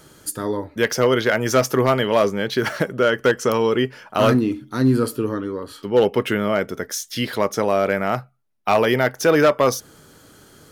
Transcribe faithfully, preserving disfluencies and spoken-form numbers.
stalo. Jak sa hovorí, že ani zastruhaný vlas, nie? Či tak, tak sa hovorí. Ale ani, ani zastruhaný vlas. To bolo počuť, no aj to tak stíchla celá arena. Ale inak celý zápas